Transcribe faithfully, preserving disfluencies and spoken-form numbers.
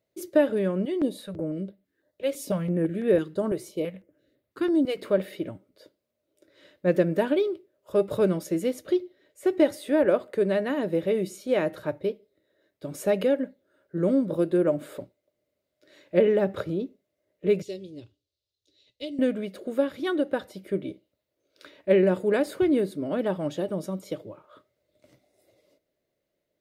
disparut en une seconde, laissant une lueur dans le ciel comme une étoile filante. Madame Darling, reprenant ses esprits, s'aperçut alors que Nana avait réussi à attraper, dans sa gueule, l'ombre de l'enfant. Elle la prit, l'examina. Elle ne lui trouva rien de particulier. Elle la roula soigneusement et la rangea dans un tiroir.